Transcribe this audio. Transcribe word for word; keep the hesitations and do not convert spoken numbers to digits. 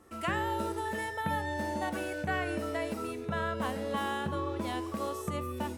Gaudo le manda a mi taita y mi mamá, la doña Josefa,